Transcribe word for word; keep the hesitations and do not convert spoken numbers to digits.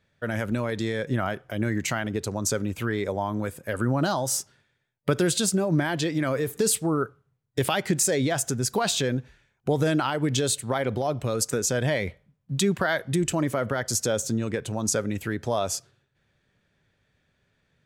and I have no idea, you know, I, I know you're trying to get to one seventy-three along with everyone else, but there's just no magic. You know, if this were, if I could say yes to this question, well, then I would just write a blog post that said, hey, do pra- do twenty-five practice tests and you'll get to one seventy-three plus.